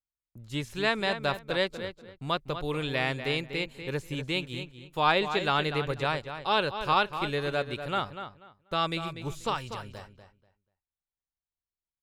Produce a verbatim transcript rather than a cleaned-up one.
जिसलै में दफतरै च म्हत्तवपूर्ण लैन-देन ते रसीदें गी फाइल च लाने दे बजाए हर थाह्‌र खिल्लरे दा दिक्खनां तां मिगी गुस्सा आई जंदा ऐ।